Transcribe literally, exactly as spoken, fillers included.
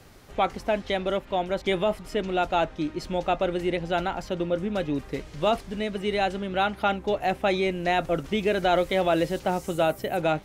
Pakistan chamber of commerce के वफ्द से मुलाकात की। इस मौका पर वजीर खजाना असद उमर भी मौजूद थे। वफ्द ने वजीर आजम इमरान खान को एफ आई ए, नैब और दीगर इदारों के हवाले से तहफ़्फ़ुज़ात से आगाह